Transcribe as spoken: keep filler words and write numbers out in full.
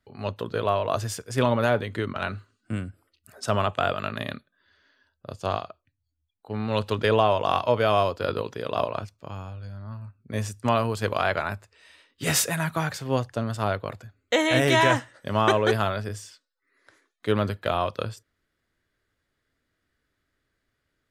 mut tultiin laulaa. Siis silloin, kun mä täytin kymmenen mm. samana päivänä, niin tota, kun mulle tultiin laulaa, ovi avautui ja tultiin laulaa, että paljon on. Niin sitten mä olin huusin vaan aikana, että jes, enää kahdeksan vuotta, niin mä saan ajokortin. Eikä? Eikä. Ja mä oon ollut ihan siis, kyllä mä tykkään autoista.